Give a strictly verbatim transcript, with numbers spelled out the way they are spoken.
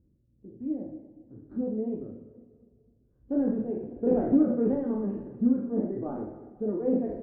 Just be a, a good neighbor. Sometimes we think, but if I do it for them, I'm going to have to do it for everybody. It's going to raise expectations.